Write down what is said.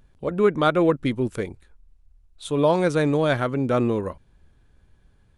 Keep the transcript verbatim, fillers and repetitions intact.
What do it matter what people think? So long as I know I haven't done no wrong.